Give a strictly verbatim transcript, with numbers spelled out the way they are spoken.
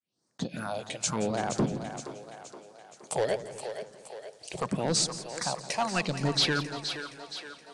uh, control app for it, for pulse, kind of like a mixer.